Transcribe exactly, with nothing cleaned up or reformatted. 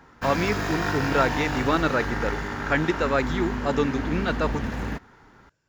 ಅಮೀರ್ ಉಲ್ ಉಮ್ರಾಗೆ ದಿವಾನರಾಗಿದ್ದರು. ಖಂಡಿತವಾಗಿಯೂ ಅದೊಂದು ಉನ್ನತ ಹುದ್ದೆ.